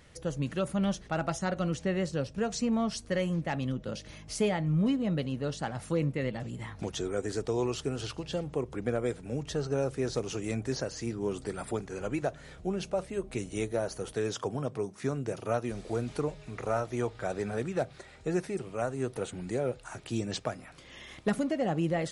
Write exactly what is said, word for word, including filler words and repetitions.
estos micrófonos para pasar con ustedes los próximos treinta minutos. Sean muy bienvenidos a La Fuente de la Vida. Muchas gracias a todos los que nos escuchan por primera vez. Muchas gracias a los oyentes asiduos de La Fuente de la Vida, un espacio que llega hasta ustedes como una producción de Radio Encuentro, Radio Cadena de Vida, es decir, Radio Transmundial aquí en España. La Fuente de la Vida es